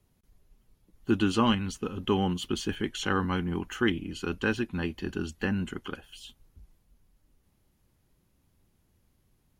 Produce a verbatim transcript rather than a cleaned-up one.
The designs that adorn specific ceremonial trees are designated as dendroglyphs.